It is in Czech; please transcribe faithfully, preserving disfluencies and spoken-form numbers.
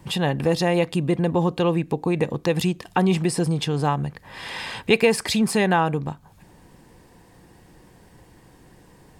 Čné dveře, jaký byt nebo hotelový pokoj jde otevřít, aniž by se zničil zámek. V jaké skřínce je nádoba.